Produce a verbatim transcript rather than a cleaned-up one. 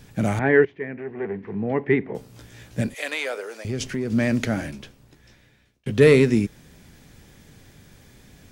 and a higher standard of living for more people than any other in the history of mankind. Today, the